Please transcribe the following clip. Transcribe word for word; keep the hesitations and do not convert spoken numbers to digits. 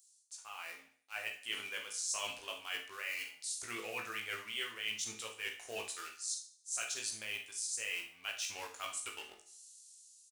time, I had given them a sample of my brains through ordering a rearrangement of their quarters, such as made the same much more comfortable.